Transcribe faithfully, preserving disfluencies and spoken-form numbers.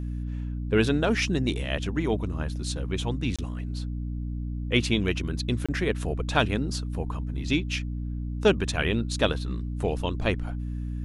There is a notion in the air to reorganize the service on these lines. eighteen regiments infantry at four battalions, four companies each. third Battalion, skeleton, fourth on paper.